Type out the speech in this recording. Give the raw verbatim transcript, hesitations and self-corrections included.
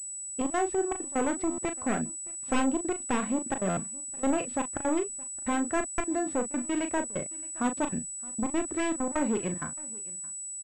ᱤᱨᱟᱹᱭ ᱥᱮᱨᱢᱟ ᱪᱚᱞᱚᱛᱪᱤᱛᱟᱹᱨ ᱠᱷᱚᱱ ᱥᱟᱺᱜᱤᱧ ᱨᱮ ᱛᱟᱦᱮᱱ ᱛᱟᱭᱚᱢ ᱮᱱᱮᱡ ᱥᱟᱯᱲᱟᱣᱤᱡ ᱴᱷᱟᱝᱠᱟ ᱵᱮᱱᱰ ᱨᱮᱱ ᱥᱮᱪᱮᱫᱤᱭᱟᱹ ᱞᱮᱠᱟᱛᱮ ᱦᱟᱥᱟᱱ ᱵᱤᱞᱟᱹᱛ ᱨᱮ ᱨᱩᱣᱟᱹᱲ ᱦᱮᱡ ᱮᱱᱟ।